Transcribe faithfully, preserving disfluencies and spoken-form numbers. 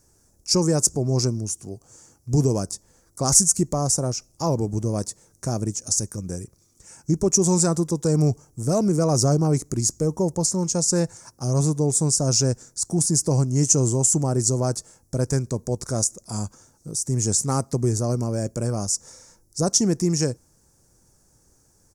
Čo viac pomôže mužstvu? Budovať klasický pass rush alebo budovať coverage a secondary. Vypočul som si na túto tému veľmi veľa zaujímavých príspevkov v poslednom čase a rozhodol som sa, že skúsim z toho niečo zosumarizovať pre tento podcast a s tým, že snáď to bude zaujímavé aj pre vás. Začneme tým, že